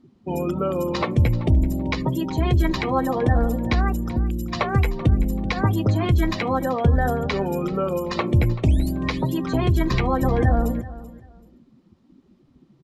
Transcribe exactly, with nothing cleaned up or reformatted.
for love. Keep changing for your love. Keep changing for your love. Your love. Keep changing for your love.